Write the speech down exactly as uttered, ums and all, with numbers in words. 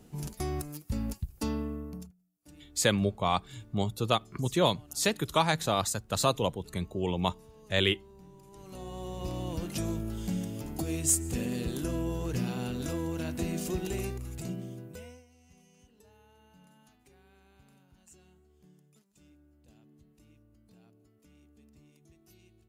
sen mukaan. Mutta tota, mut joo, seitsemänkymmentäkahdeksan astetta satulaputken kulma, eli